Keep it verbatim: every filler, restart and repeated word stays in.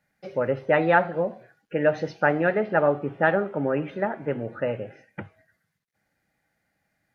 Por este hallazgo que los españoles la bautizaron como Isla de Mujeres.